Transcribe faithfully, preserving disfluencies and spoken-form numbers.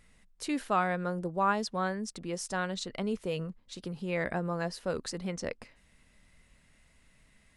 Too far among the wise ones to be astonished at anything she can hear among us folks in Hintock.